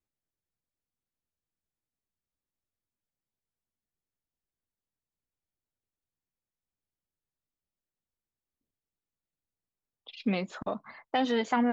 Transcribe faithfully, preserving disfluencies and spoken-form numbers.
是没错，但是相对